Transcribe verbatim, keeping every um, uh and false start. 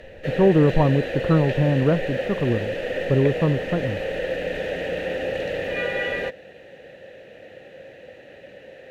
The shoulder upon which the colonel's hand rested shook a little, but it was from excitement.